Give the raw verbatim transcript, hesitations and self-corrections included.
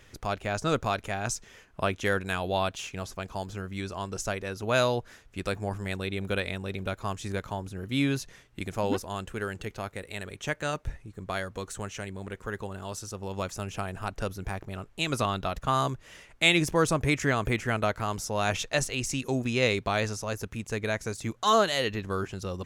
podcast and other podcasts like Jared and Al Watch. You know, also find columns and reviews on the site as well. If you'd like more from Ann Ladium, go to ann ladium dot com. She's got columns and reviews. You can follow mm-hmm. us on Twitter and TikTok at Anime Checkup. You can buy our books, One Shiny Moment, A Critical Analysis of Love, Life, Sunshine, Hot Tubs, and Pac-Man on amazon dot com. And you can support us on Patreon, patreon dot com slash S A C O V A. Buy us a slice of pizza, get access to unedited versions of the